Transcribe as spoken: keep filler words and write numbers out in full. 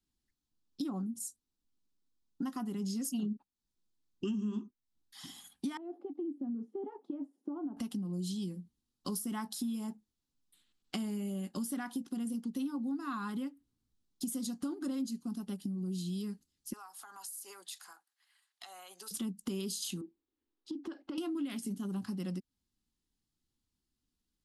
e homens na cadeira de gestão. Sim. Uhum. E aí eu fiquei pensando, será que é só na tecnologia? Ou será que é, é... Ou será que, por exemplo, tem alguma área que seja tão grande quanto a tecnologia, sei lá, farmacêutica, é, indústria têxtil, que t- tenha mulher sentada na cadeira de